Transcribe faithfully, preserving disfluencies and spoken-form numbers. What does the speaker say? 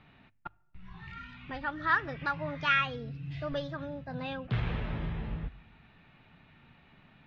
Mày không hớt được đâu con trai. Tôi Bi không tình yêu.